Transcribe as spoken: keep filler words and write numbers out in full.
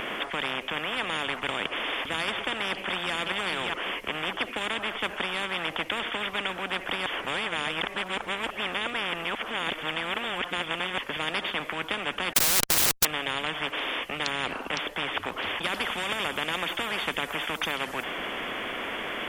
I to nije mali broj. Zaista ne prijavljuju, niti porodica prijavi, niti to službeno bude prijavljeno. I nama je zvaničnim putem da taj čovjek ne nalazi na spisku. Ja bih voljela da nama što više takvih slučajeva bude.